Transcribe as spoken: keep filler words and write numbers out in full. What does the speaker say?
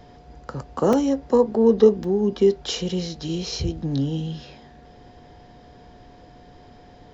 Какая погода будет через десять дней?